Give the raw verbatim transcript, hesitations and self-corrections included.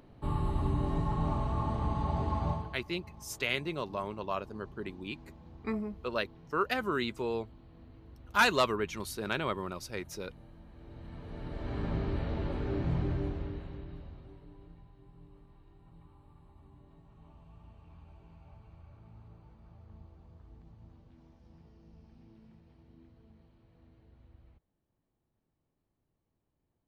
I think standing alone, a lot of them are pretty weak. Mm-hmm. But like Forever Evil, I love Original Sin. I know everyone else hates it.